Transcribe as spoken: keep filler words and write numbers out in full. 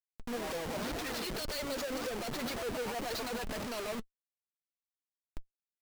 I tutaj możemy zobaczyć i porównać nowe technologie.